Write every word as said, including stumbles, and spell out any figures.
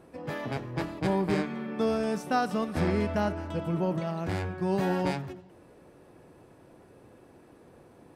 moviendo estas oncitas de polvo blanco.